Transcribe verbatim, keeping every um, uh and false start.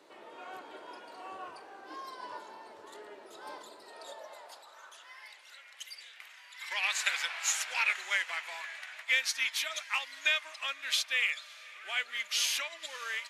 Cross has it swatted away by Vaughn. Against each other, I'll never understand why we so worry